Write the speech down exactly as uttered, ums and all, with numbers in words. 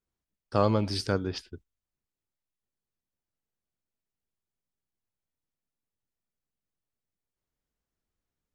Tamamen dijitalleşti.